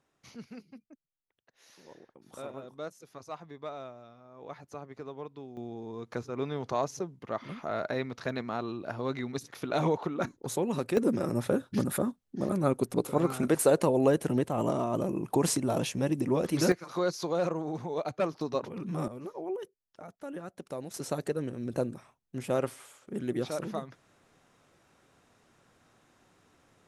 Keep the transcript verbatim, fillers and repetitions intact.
والله آه، مخرجه. بس فصاحبي بقى، واحد صاحبي كده برضو كسلوني متعصب، راح آه، قايم متخانق مع القهوجي ومسك في القهوة كلها. وصلها كده، ما انا فاهم، ما انا فاهم، ما انا كنت بتفرج في آه، البيت ساعتها والله، اترميت على على الكرسي اللي على شمالي دلوقتي ده. مسك اخويا الصغير وقتلته ضرب. ما لا والله، قعدت عليه، قعدت بتاع نص ساعة كده م- متنح، مش عارف ايه اللي مش بيحصل عارف ده. اعمل.